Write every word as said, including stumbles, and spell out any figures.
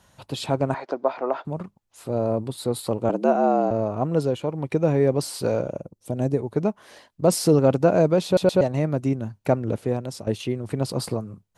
رحتش حاجة ناحية البحر الأحمر. فبص يا اسطى، الغردقة عاملة زي شرم كده، هي بس آه، فنادق وكده. بس الغردقة يا باشا يعني هي مدينة كاملة فيها ناس عايشين، وفي ناس أصلا